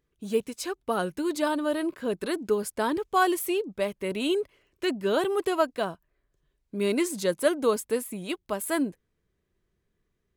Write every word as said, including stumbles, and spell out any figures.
ییٚتہ چھےٚ پالتو جانورن خٲطرٕ دوستانہٕ پالیسی بہترین تہٕ غیر متوقع، میٲنس جٔژل دوستس ییہِ یہ پسند۔